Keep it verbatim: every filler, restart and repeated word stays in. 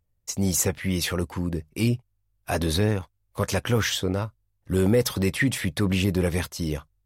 Smith s'appuyait sur le coude et, à deux heures, quand la cloche sonna, le maître d'études fut obligé de l'avertir.